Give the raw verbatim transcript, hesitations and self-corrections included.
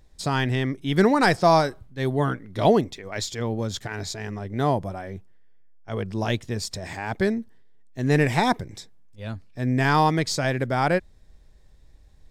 sign him. Even when I thought they weren't going to, I still was kind of saying like, no, but I, I would like this to happen. And then it happened. Yeah. And now I'm excited about it.